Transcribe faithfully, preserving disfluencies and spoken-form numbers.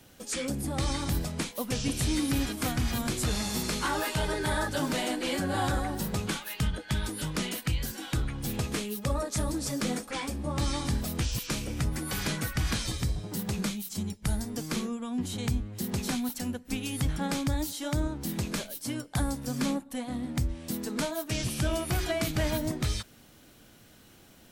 Oh baby, treat me one more time. Are we gonna not do many love?给我重生的快活。没见你笨得不容易，将我讲的鼻子好难受。Cut you out the motel, the love is over, baby.